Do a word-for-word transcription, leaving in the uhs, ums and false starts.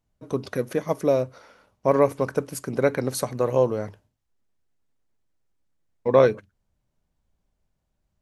كنت كان في حفلة مرة في مكتبة اسكندرية، كان نفسي احضرها له يعني. قريب.